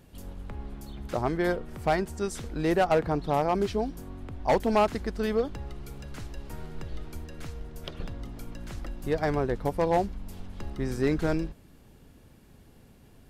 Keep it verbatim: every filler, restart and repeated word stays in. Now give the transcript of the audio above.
Da haben wir feinstes Leder-Alcantara-Mischung, Automatikgetriebe. Hier einmal der Kofferraum, wie Sie sehen können.